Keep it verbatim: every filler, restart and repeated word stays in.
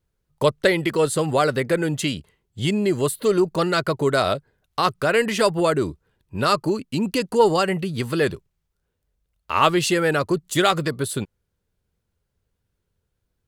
కొత్త ఇంటి కోసం వాళ్ళ దగ్గర్నుంచి ఇన్ని వస్తువలు కొన్నాక కూడా ఆ కరెంటు షాపు వాడు నాకు ఇంకెక్కువ వారంటీ ఇవ్వలేదు. ఆ విషయమే నాకు చిరాకు తెప్పిస్తుంది.